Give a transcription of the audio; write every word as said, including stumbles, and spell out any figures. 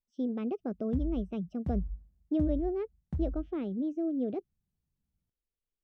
chìm bán đất vào tối những ngày rảnh trong tuần. Nhiều người ngơ ngác, liệu có phải Mizu nhiều đất